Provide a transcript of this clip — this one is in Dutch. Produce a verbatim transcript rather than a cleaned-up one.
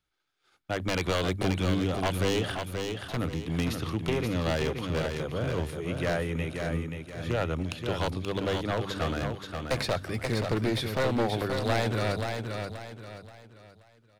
Maar ik merk wel dat ik continu afweeg, afweeg. zijn ook niet de minste groeperingen waar je op gewerkt hebt. Hè? Of ik, jij en ik, jij en ik. Dus ja, dan moet je toch altijd wel een beetje in oog gaan nemen. Exact, ik probeer zoveel mogelijk als leidraad.